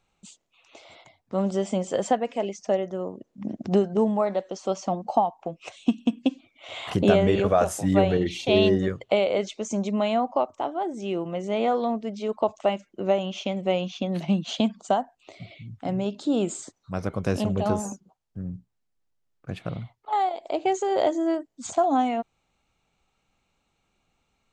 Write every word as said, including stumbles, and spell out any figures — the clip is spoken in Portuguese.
Vamos dizer assim, sabe aquela história do, do, do humor da pessoa ser um copo? Que E tá aí meio o copo vazio, vai meio enchendo. cheio. É, é tipo assim, de manhã o copo tá vazio, mas aí ao longo do dia o copo vai, vai enchendo, vai enchendo, vai enchendo, sabe? É meio que isso. Mas acontecem Então, muitas. Hum, pode falar. é, é que essa, essa, sei lá, eu